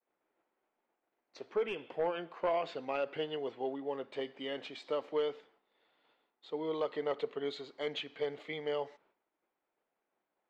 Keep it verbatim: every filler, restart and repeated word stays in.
It's a pretty important cross, in my opinion, with what we want to take the Enchi stuff with. So we were lucky enough to produce this Enchi Pin female.